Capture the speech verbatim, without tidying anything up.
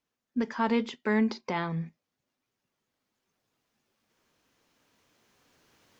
The cottage burned down.